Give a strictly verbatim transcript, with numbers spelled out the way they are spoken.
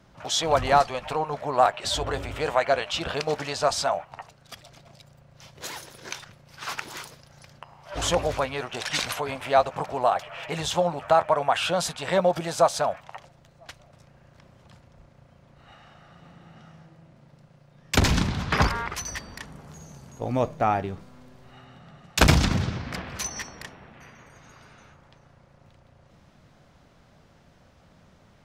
O seu aliado entrou no Gulag. Sobreviver vai garantir remobilização. O seu companheiro de equipe foi enviado para o Gulag. Eles vão lutar para uma chance de remobilização. Como otário.